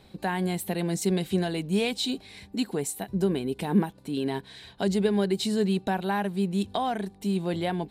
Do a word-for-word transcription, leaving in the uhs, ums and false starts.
Tania e staremo insieme fino alle dieci di questa domenica mattina. Oggi abbiamo deciso di parlarvi di orti, vogliamo